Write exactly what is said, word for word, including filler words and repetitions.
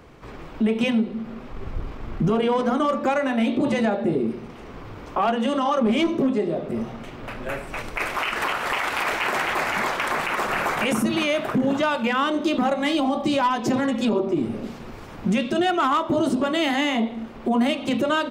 लेकिन दुर्योधन और कर्ण नहीं पूजे जाते, अर्जुन और भीम पूजे जाते हैं। इसलिए पूजा ज्ञान की भर नहीं होती, आचरण की होती है। जितने महापुरुष बने हैं उन्हें कितना